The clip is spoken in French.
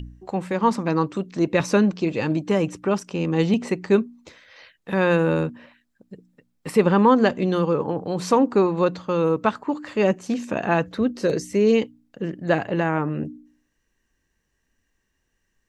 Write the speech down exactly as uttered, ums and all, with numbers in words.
conférences, enfin dans toutes les personnes que j'ai invitées à Explore, ce qui est magique, c'est que euh, c'est vraiment de la, une, on, on sent que votre parcours créatif à toutes, c'est la, la